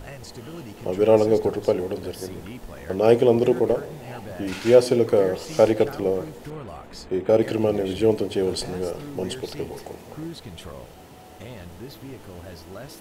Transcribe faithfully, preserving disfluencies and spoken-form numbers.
విరాళంగా కోటి రూపాయలు ఇవ్వడం జరిగింది. నాయకులందరూ కూడా ఈ క్రియాశీలక కార్యకర్తల ఈ కార్యక్రమాన్ని విజయవంతం చేయవలసిందిగా మనస్ఫూర్తిగా కోరుకుంటున్నాను.